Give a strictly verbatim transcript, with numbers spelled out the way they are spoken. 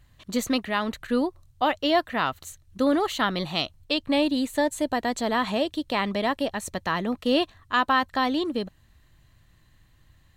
जिसमें ground crew और aircrafts दोनों शामिल हैं। एक नई रिसर्च से पता चला है कि कैनबेरा के अस्पतालों के आपातकालीन विभाग